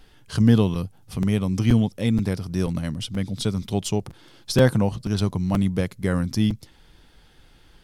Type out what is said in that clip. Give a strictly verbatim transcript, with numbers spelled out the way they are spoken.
gemiddelde van meer dan driehonderdeenendertig deelnemers. Daar ben ik ontzettend trots op. Sterker nog, er is ook een money back guarantee.